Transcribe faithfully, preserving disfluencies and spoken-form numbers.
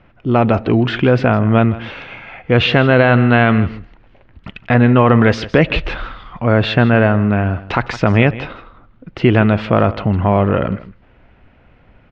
laddat ord skulle jag säga, men jag känner en, en enorm respekt och jag känner en tacksamhet till henne för att hon har